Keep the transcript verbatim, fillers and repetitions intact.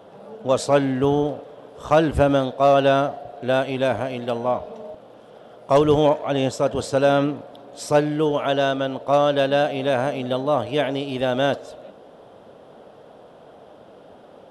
وصلوا خلف من قال لا إله إلا الله. قوله عليه الصلاة والسلام صلوا على من قال لا إله إلا الله، يعني إذا مات.